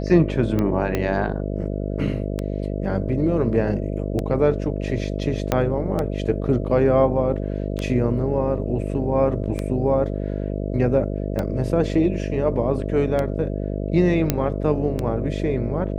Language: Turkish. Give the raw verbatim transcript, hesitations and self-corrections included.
Hepsinin çözümü var ya. Ya bilmiyorum yani o kadar çok çeşit çeşit hayvan var ki işte kırk ayağı var, çıyanı var, osu var, busu var. Ya da ya mesela şeyi düşün ya bazı köylerde ineğim var, tavuğum var, bir şeyim var.